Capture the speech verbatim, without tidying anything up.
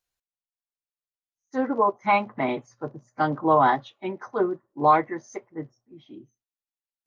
Suitable tank mates for the skunk loach include larger cichlid species.